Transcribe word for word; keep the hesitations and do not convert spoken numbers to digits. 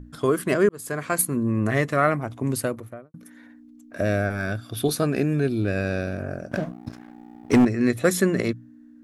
خوفني قوي، بس انا حاسس ان نهاية العالم هتكون بسببه فعلا. آه خصوصا ان ال آه، ان ان تحس ان